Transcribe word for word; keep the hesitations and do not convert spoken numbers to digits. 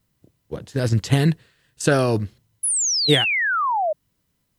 what, two thousand ten. So yeah.